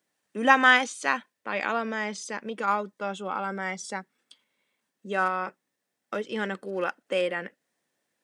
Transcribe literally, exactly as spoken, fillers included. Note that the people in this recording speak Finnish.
ylämäessä tai alamäessä, mikä auttaa sua alamäessä. Ja olisi ihana kuulla teidän